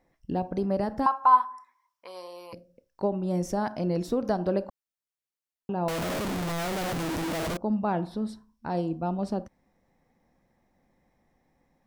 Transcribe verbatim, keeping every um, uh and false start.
La primera etapa eh, comienza en el sur dándole la hora terminada de las veinticuatro con Balsos. Ahí vamos a